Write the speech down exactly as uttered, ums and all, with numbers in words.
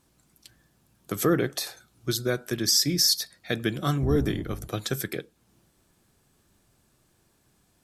The verdict was that the deceased had been unworthy of the pontificate.